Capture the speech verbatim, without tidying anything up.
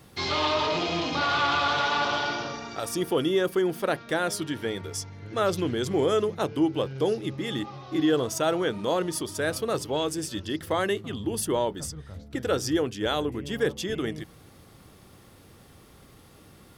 A Sinfonia foi um fracasso de vendas, mas no mesmo ano, a dupla Tom e Billy iria lançar um enorme sucesso nas vozes de Dick Farney e Lúcio Alves, que trazia um diálogo divertido entre